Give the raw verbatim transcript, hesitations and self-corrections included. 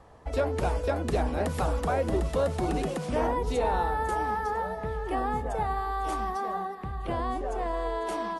Jangan, jangan, jangan sampai lupa kuning gajah. Gajah, gajah, gajah.